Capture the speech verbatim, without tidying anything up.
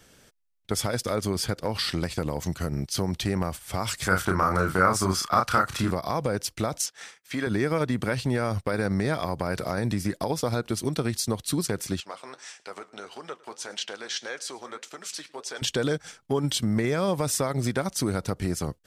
Das heißt also, es hätte auch schlechter laufen können. Zum Thema Fachkräftemangel versus attraktiver Arbeitsplatz. Viele Lehrer, die brechen ja bei der Mehrarbeit ein, die sie außerhalb des Unterrichts noch zusätzlich machen. Da wird eine hundert Prozent Stelle schnell zu hundertfünfzig Prozent Stelle und mehr. Was sagen Sie dazu, Herr Tapeser?